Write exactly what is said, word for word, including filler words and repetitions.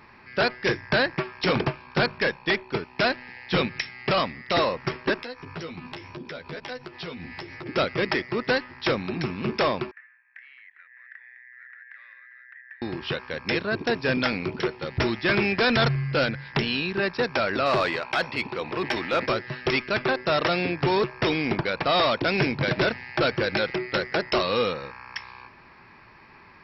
तक त चुम तक तिक त चुम तम तब त चुम तक त चुम तक तिक त चुम तम पूषक निरत जनंकृत भुजंग नर्तन नीरज दलाय अधिक मृदुल विकट तरंगो तुंग ताटंक नर्तक नर्तक